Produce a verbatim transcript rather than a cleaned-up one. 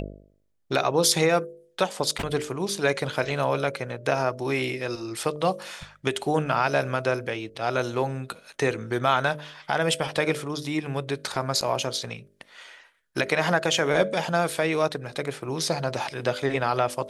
لا بص، هي بتحفظ قيمة الفلوس، لكن خليني أقول لك إن الذهب والفضة بتكون على المدى البعيد، على اللونج تيرم. بمعنى أنا مش محتاج الفلوس دي لمدة خمس أو عشر سنين، لكن احنا كشباب احنا في أي وقت بنحتاج الفلوس. احنا داخل- داخلين على فترة